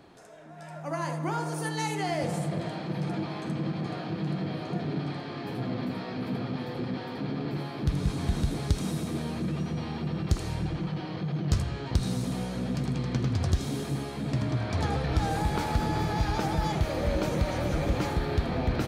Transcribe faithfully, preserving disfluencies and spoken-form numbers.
All right, roses and ladies.